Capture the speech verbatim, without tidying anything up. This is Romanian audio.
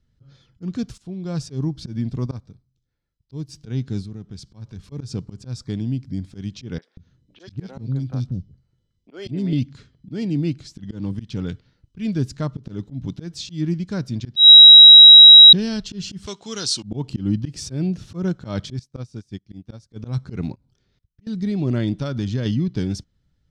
încât funga se rupse dintr-o dată. Toți trei căzură pe spate, fără să pățească nimic din fericire. Jack era încântat. Nu-i nimic, nu-i nimic, strigă novicele. Prindeți capetele cum puteți și îi ridicați încet. Ceea ce și făcură sub ochii lui Dick Sand, fără ca acesta să se clintească de la cârmă. Pilgrim înainta deja iute în